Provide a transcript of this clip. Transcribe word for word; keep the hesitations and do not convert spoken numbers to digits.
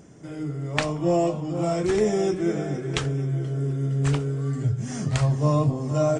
Allah garip, Allah garip.